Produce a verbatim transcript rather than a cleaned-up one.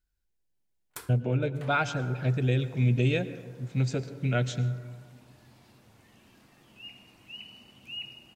انا بقول لك بعشق الحاجات اللي هي الكوميديه وفي نفس الوقت تكون اكشن.